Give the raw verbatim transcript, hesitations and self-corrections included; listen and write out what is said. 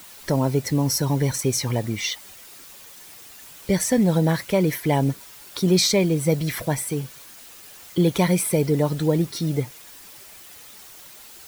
tant un vêtement se renversait sur la bûche. Personne ne remarqua les flammes qui léchaient les habits froissés, les caressaient de leurs doigts liquides.